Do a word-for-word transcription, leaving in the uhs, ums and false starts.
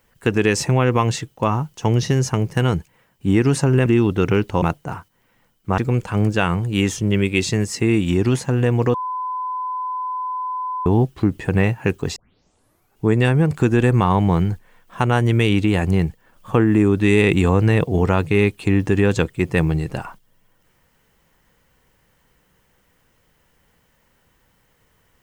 그들의 생활 방식과 정신 상태는 예루살렘 이웃들을 더 맞다. 지금 당장 예수님이 계신 새 예루살렘으로 불편해 할 것이다. 왜냐하면 그들의 마음은 하나님의 일이 아닌 헐리우드의 연애 오락에 길들여졌기 때문이다.